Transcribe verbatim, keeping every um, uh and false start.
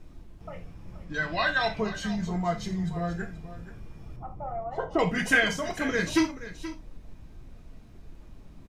Yeah, why y'all put cheese on my cheeseburger? Shut your bitch ass up. I'm coming in and shoot.